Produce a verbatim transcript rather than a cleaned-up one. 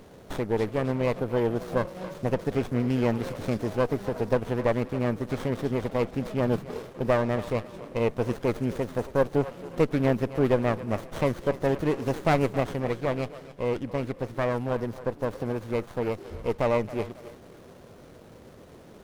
regionu. My jako województwo zabezpieczyliśmy milion dwieście tysięcy złotych, co to dobrze wydane pieniądze. Cieszymy się również, że prawie pięć milionów udało nam się e, pozyskać z Ministerstwa Sportu. Te pieniądze pójdą na, na sprzęt sportowy, który zostanie w naszym regionie e, i będzie pozwalał młodym sportowcom rozwijać swoje e, talenty.